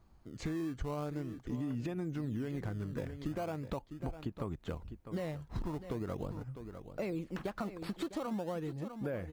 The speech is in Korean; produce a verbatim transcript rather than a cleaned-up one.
제일 좋아하는 이게 이제는 좀 유행이 갔는데 기다란 떡 먹기 떡 있죠. 네. 후루룩 떡이라고 하나요? 네, 약간 국수처럼 먹어야 되는. 네.